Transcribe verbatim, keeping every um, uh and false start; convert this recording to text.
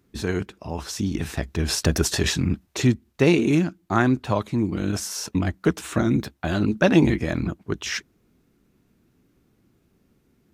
episode of The Effective Statistician. Today, I'm talking with my good friend Alan Benning again, which